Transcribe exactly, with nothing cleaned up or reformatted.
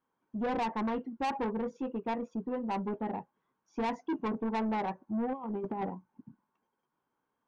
Gerrak amaituta pobreziak ekarri zituen kanpotarrak, zehazki portugaldarrak, muga honetara.